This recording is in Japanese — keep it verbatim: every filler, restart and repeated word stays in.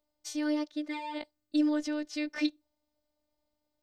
塩焼きで芋焼酎食い